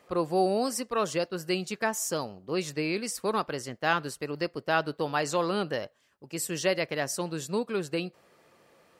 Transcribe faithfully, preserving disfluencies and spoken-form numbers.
aprovou onze projetos de indicação. Dois deles foram apresentados pelo deputado Tomás Holanda, o que sugere a criação dos núcleos de